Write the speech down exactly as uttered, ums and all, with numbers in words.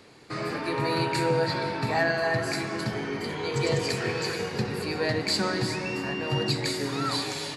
Forgive me, do it. Got a lot of secrets, baby. Can you guess free? If you had a choice, I know what you choose.